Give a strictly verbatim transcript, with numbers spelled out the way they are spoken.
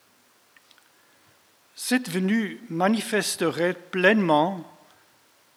Cette venue manifesterait pleinement